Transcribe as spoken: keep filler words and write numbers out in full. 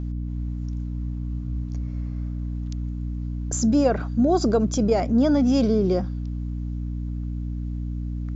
сбер мозгом тебя не наделили